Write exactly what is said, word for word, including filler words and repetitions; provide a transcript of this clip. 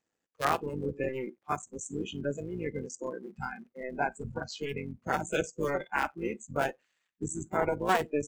problem with a possible solution doesn't mean you're going to score every time. And that's a frustrating process for athletes, but this is part of life. There's